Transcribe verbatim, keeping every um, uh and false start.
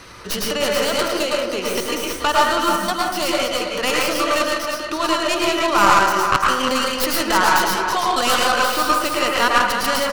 de trezentos e oitenta e seis para duzentos e oitenta e três subprefeituras irregulares em identidade, com lenda do subsecretário de